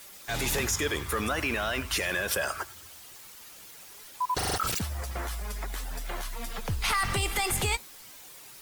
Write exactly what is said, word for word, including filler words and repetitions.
Happy Thanksgiving from ninety-nine Can F M. Happy Thanksgiving.